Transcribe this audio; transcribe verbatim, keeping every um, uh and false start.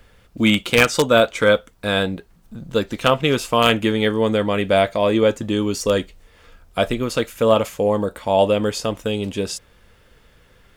We canceled that trip, and like the company was fine giving everyone their money back. All you had to do was like, I think it was like fill out a form or call them or something and just